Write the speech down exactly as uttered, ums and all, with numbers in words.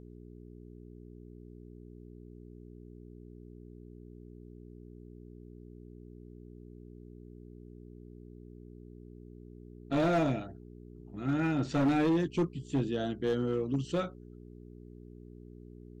Ha, ha, sanayiye çok gideceğiz yani B M W olursa.